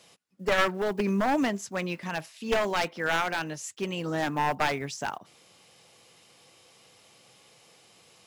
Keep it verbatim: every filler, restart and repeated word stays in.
there will be moments when you kind of feel like you're out on a skinny limb all by yourself.